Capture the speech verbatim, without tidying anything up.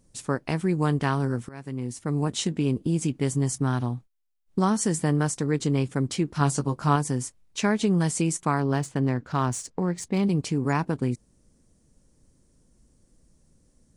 for every one dollar of revenues from what should be an easy business model. Losses then must originate from two possible causes: charging lessees far less than their costs or expanding too rapidly.